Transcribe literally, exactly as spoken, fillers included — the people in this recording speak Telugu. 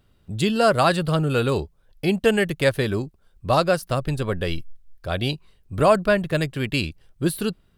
జిల్లా రాజధానులలో ఇంటర్నెట్ కాఫేలు బాగా స్థాపించబడ్డాయి, కానీ బ్రాడ్బ్యాండ్ కనెక్టివిటీ విస్తృ.